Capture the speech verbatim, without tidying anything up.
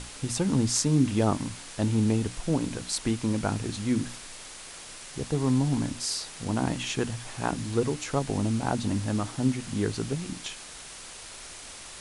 He certainly seemed young, and he made a point of speaking about his youth. Yet there were moments when I should have had little trouble in imagining him a hundred years of age.